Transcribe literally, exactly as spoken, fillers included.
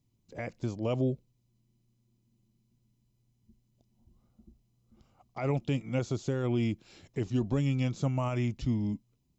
at this level. I don't think necessarily if you're bringing in somebody to